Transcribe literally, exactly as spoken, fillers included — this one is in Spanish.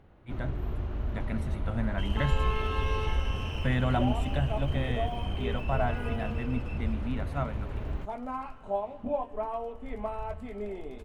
ya que necesito generar ingresos. Pero la música es lo que quiero para el final de mi, de mi vida, ¿sabes? Lo que